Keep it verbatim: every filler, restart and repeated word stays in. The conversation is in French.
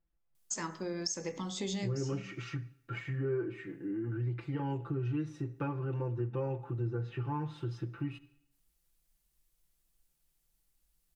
C'est un peu, ça dépend du sujet Ouais, moi, aussi. je, je, suis- je, suis, euh, je suis- euh, les clients que j'ai, c'est pas vraiment des banques ou des assurances, c'est plus